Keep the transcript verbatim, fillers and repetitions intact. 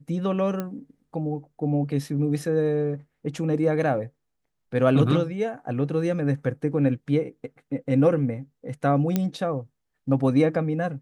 sentí dolor como, como que si me hubiese hecho una herida grave. Pero al otro Ujú. día, al otro día me desperté con el pie e- e- enorme, estaba muy hinchado, no podía caminar.